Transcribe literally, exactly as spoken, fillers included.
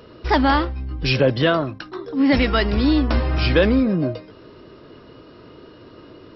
Ça va? Je vais bien. Vous avez bonne mine. Je vais mine.